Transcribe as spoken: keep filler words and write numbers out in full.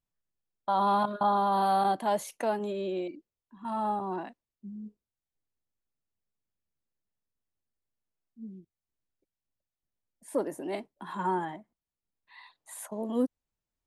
ああ、確かに。はい。うん。うん。そうですね。はい。そう